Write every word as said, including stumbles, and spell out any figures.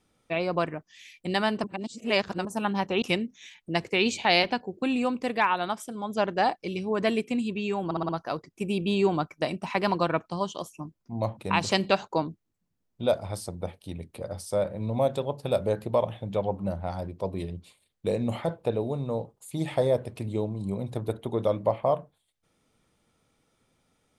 بره. انما انت ما كانش في الاخر ده مثلا هتعيش انك تعيش حياتك وكل يوم ترجع على نفس المنظر ده اللي هو ده اللي تنهي بيه يومك او تبتدي بيه يومك، ده انت حاجه ما جربتهاش اصلا ممكن. بس عشان تحكم. لا هسه بدي احكي لك هسه انه ما جربتها، لا باعتبار احنا جربناها عادي طبيعي. لانه حتى لو انه في حياتك اليومية وانت بدك تقعد على البحر،